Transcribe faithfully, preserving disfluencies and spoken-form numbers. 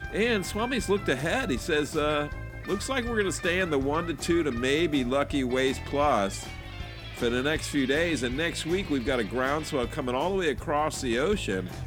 And Swami's looked ahead. He says, uh, looks like we're going to stay in the one to two to maybe Lucky Ways Plus for the next few days. And next week, we've got a groundswell coming all the way across the ocean.